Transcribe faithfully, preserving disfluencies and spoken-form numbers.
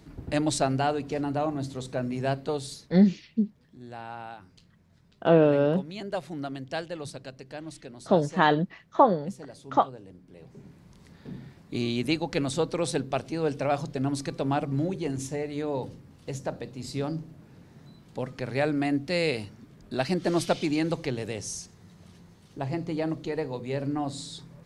hemos andado y que han andado nuestros candidatos, la, uh, la encomienda fundamental de los zacatecanos que nos hacen es el asunto del empleo. Y digo que nosotros, el Partido del Trabajo, tenemos que tomar muy en serio esta petición, porque realmente la gente no está pidiendo que le des. La gente ya no quiere gobiernos